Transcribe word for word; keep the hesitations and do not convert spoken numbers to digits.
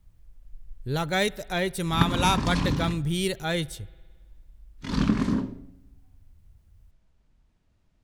लगैत अछि मामला बड्ड गम्भीर अछि।